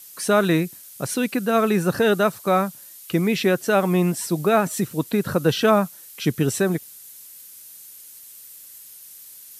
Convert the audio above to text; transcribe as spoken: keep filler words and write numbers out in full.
פרדוקסלי, עשוי כדאר להיזכר דווקא כמי שיצר מין סוגה ספרותית חדשה כשפרסם